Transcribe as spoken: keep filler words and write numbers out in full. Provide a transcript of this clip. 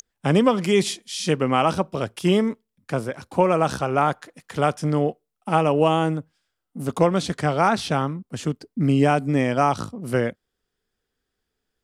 אני מרגיש שבמהלך הפרקים, כזה, הכל הלך חלק, הקלטנו על הוואן, וכל מה שקרה שם, פשוט מיד נערך, ו...